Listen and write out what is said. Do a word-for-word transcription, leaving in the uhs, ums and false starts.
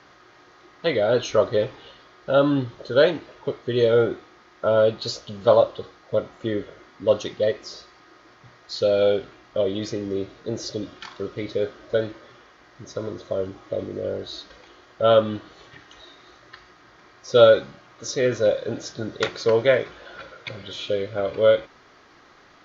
Hey guys, Shrug here. Um, today, quick video. I uh, just developed quite a few logic gates. So, oh, using the instant repeater thing. And someone's phone finding errors. Um, so this here's an instant X O R gate. I'll just show you how it works.